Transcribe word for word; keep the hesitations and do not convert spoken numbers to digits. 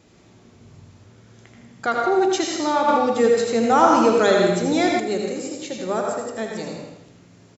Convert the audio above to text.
Какого числа будет финал Евровидения две тысячи двадцать один?